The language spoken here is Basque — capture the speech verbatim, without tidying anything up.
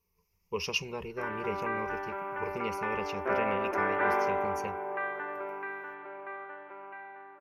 Osasungarri da nire jan neurritik burdinez aberatsak diren elikagai guztiak kentzea.